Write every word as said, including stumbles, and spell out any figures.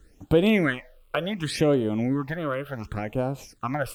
But anyway, I need to show you, and we were getting ready for this podcast. I'm going to